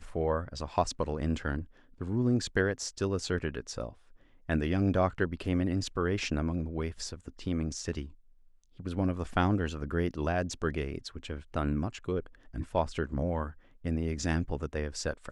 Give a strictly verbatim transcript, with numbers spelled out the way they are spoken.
for, as a hospital intern, the ruling spirit still asserted itself, and the young doctor became an inspiration among the waifs of the teeming city. He was one of the founders of the great lads' brigades, which have done much good and fostered more in the example that they have set for